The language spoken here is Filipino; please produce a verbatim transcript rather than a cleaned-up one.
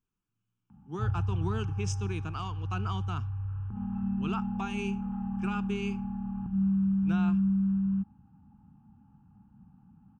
We're atong world history, tanaw, mutanaw ta. Wala pa'y grabe na